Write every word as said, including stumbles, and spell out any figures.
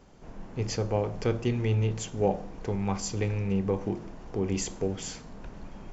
It's about thirteen minutes' Walk to Marsiling Neighbourhood Police Post